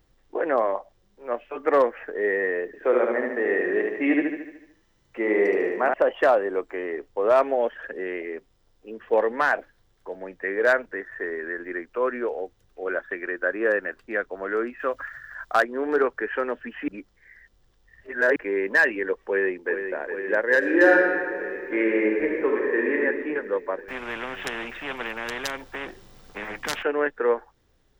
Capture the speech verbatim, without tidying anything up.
Bueno, nosotros eh, solamente decir que más allá de lo que podamos eh, informar como integrantes eh, del directorio o, o la Secretaría de Energía como lo hizo, hay números que son oficiales que nadie los puede inventar. La realidad es que esto que se viene haciendo a partir del once de diciembre en adelante, en el caso nuestro